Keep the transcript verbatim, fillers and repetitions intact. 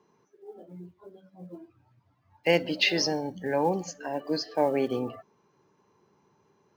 Dead beaches and lawns are good for reading.